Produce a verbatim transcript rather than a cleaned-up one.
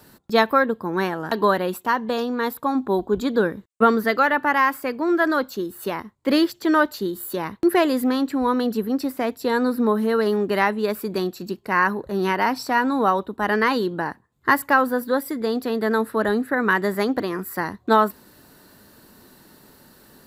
De acordo com ela, agora está bem, mas com um pouco de dor. Vamos agora para a segunda notícia. Triste notícia. Infelizmente, um homem de vinte e sete anos morreu em um grave acidente de carro em Araxá, no Alto Paranaíba. As causas do acidente ainda não foram informadas à imprensa. Nós